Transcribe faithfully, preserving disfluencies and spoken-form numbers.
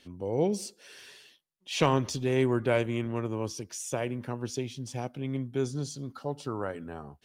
Bulls. Sean, today we're diving in one of the most exciting conversations happening in business and culture right now.